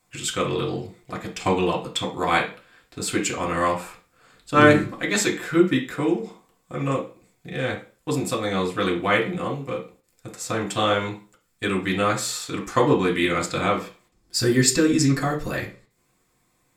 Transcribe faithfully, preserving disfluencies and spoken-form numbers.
It's just got a little, like a toggle up the top right to switch it on or off. So mm. I guess it could be cool. I'm not, yeah, it wasn't something I was really waiting on, but at the same time, it'll be nice. It'll probably be nice to have. So you're still using CarPlay?